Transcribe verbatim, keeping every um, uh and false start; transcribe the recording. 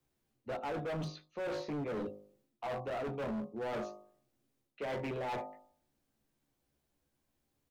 The album's first single of the album was "Cadillac".